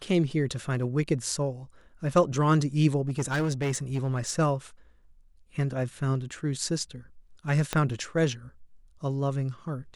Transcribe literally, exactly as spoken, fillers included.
came here to find a wicked soul. I felt drawn to evil because I was base and evil myself, and I've found a true sister. I have found a treasure, a loving heart.